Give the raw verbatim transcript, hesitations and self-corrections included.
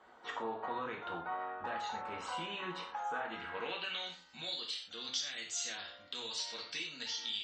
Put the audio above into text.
колориту. Дачники сіють, садять городину. Молодь долучається до спортивних і